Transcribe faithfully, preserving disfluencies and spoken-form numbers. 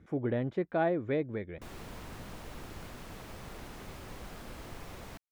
फुगड्यांचे कांय वेगवेगळे